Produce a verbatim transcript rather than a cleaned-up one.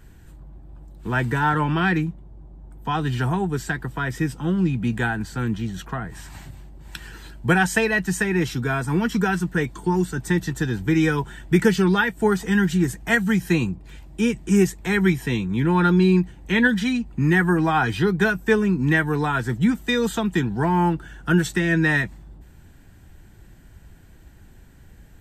Like God Almighty, Father Jehovah sacrificed his only begotten son, Jesus Christ. But I say that to say this, you guys. I want you guys to pay close attention to this video because your life force energy is everything. It is everything. You know what I mean? Energy never lies. Your gut feeling never lies. If you feel something wrong, understand that